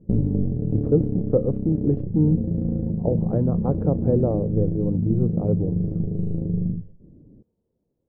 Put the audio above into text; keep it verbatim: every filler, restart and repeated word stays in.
Die Prinzen veröffentlichten auch eine A-cappella-Version dieses Albums.